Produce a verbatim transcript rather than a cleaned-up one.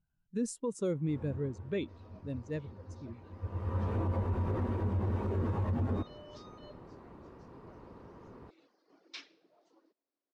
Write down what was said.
This will serve me better as bait than as evidence here.